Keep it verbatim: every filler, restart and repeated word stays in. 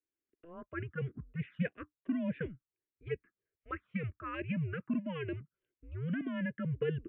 आपणिकम् उद्दिश्य आक्रोशम् यत् मह्यं कार्यं न कुर्वाणं न्यूनमानकं बल्ब्